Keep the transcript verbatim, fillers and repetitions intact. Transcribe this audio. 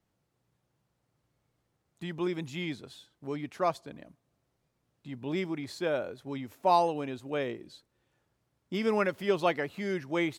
Do you believe in Jesus? Will you trust in Him? Do you believe what He says? Will you follow in His ways? Even when it feels like a huge waste